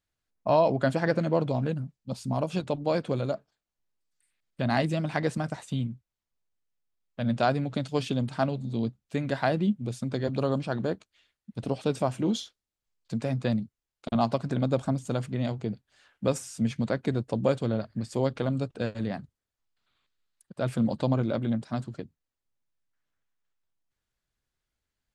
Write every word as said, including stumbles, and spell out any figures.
اه، وكان في حاجه تانية برضو عاملينها بس ما اعرفش اتطبقت ولا لا. كان عايز يعمل حاجه اسمها تحسين. يعني انت عادي ممكن تخش الامتحان وت- وتنجح عادي، بس انت جايب درجه مش عاجباك، بتروح تدفع فلوس تمتحن تاني. كان اعتقد الماده ب خمسة آلاف جنيه او كده، بس مش متاكد اتطبقت ولا لا، بس هو الكلام ده اتقال يعني، اتقال في المؤتمر اللي قبل الامتحانات وكده.